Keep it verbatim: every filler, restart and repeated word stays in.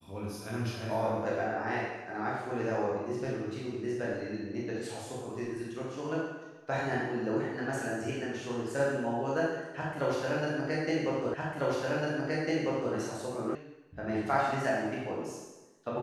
خالص، أنا مش عارف آه، أعمل طيب كده. أنا معاك، أنا معاك في كل ده، هو بالنسبة للروتين وبالنسبة لإن أنت تصحى الصبح وتنزل تروح شغلك، فإحنا هنقول لو إحنا مثلًا زهقنا من الشغل بسبب الموضوع ده، حتى لو اشتغلنا في مكان تاني برضه حتى لو اشتغلنا في مكان تاني برضه هنصحى الصبح ونروح، فما ينفعش نزهق من دي خالص. فب